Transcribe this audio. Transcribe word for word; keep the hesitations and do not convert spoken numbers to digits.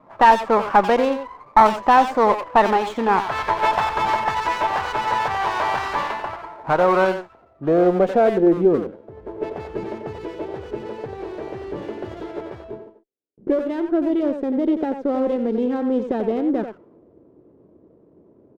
تاسو خبرې او تاسو فرمایشونه هر ورځ د مشال ریډیو پروګرام خبرې او سندرې تاسو اورئ. ملیحه میرزادین ده.